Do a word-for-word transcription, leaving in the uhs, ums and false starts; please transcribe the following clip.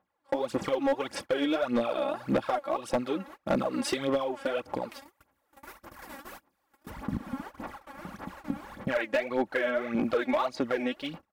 gewoon zoveel mogelijk spelen en uh, daar ga ik alles aan doen. En dan zien we wel hoe ver het komt. Ja, ik denk ook uh, dat ik me aansluit bij Nicky.